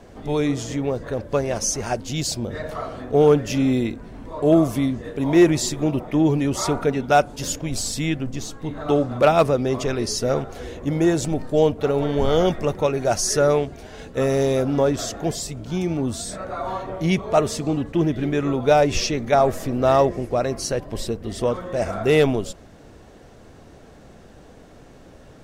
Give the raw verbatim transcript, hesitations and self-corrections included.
Depois de uma campanha acirradíssima, onde houve primeiro e segundo turno e o seu candidato desconhecido disputou bravamente a eleição, e mesmo contra uma ampla coligação, é, nós conseguimos ir para o segundo turno em primeiro lugar e chegar ao final com quarenta e sete por cento dos votos. Perdemos.